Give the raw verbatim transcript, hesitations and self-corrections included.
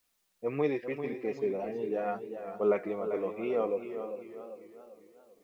Es muy difícil que se dañe ya por la climatología o lo